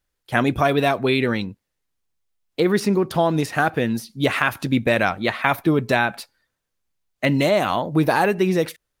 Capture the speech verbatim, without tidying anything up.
Can we play without Wiedering? Every single time this happens, you have to be better. You have to adapt. And now we've added these extra